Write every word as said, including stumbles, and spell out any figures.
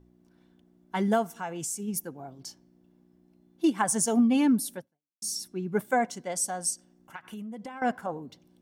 I love how he sees the world. He has his own names for things. We refer to this as cracking the Dara code,